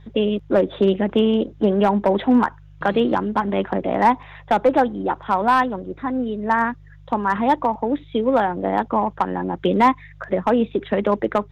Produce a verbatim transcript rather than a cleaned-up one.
啲類似嗰啲營養補充物嗰啲飲品俾佢哋呢，就比較易入口啦，容易吞咽啦，同埋喺一個好少量嘅一個份量入邊呢，佢哋可以攝取到比較